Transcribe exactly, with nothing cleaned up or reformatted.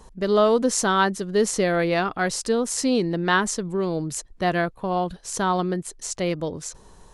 Below the sides of this area are still seen the massive rooms that are called Solomon's Stables.